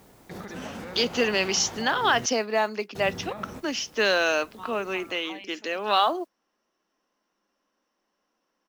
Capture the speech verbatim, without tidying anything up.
Getirmemiştin ama çevremdekiler çok konuştu bu konuyla ilgili. Vallahi.